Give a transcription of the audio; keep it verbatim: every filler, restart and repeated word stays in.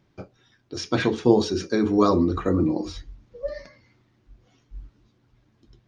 The special forces overwhelm the criminals.